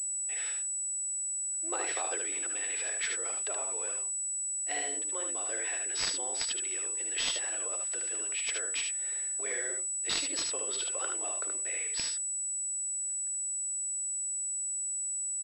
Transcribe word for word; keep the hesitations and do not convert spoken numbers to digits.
My father being a manufacturer of dog oil, and my mother having a small studio in the shadow of the village church where she disposed of unwelcome babes.